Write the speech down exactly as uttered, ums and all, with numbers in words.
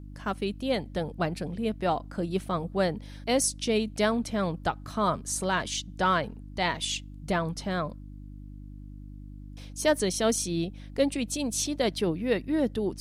咖啡店等完整列表，可以访问 s j downtown dot com slash dine dash downtown。下则消息，根据近期的九月月度